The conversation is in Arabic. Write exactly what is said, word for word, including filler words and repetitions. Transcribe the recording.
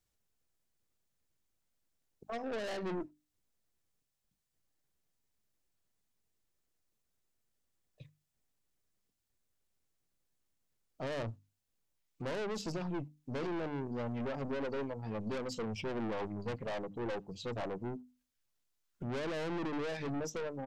هو يعني اه ما هو بص يا صاحبي، دايما يعني الواحد ولا دايما هيقضيها مثلا شغل او مذاكره على طول او كورسات على طول، ولا عمر الواحد مثلا